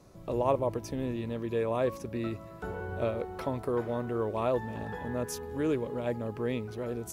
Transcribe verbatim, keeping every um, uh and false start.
a lot of opportunity in everyday life to be a conqueror, wanderer, wild man, and that's really what Ragnar brings, right? It's